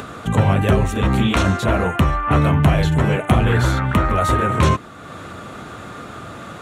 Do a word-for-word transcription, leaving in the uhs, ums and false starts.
Con hallaos del Kilimanjaro, acampáis Uber Ales, glaceres